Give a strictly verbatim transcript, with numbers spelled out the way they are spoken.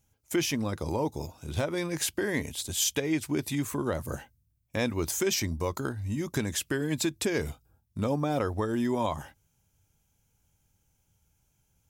Fishing like a local is having an experience that stays with you forever. And with Fishing Booker, you can experience it too, no matter where you are.